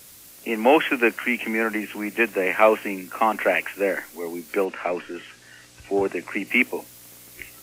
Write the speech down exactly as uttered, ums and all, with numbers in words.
In most of the Cree communities, we did the housing contracts there, where we built houses for the Cree people.